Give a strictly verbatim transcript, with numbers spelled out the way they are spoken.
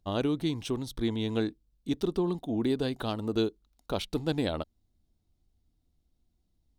ആരോഗ്യ ഇൻഷുറൻസ് പ്രീമിയങ്ങൾ ഇത്രത്തോളം കൂടിയതായി കാണുന്നത് കഷ്ടം തന്നെയാണ്.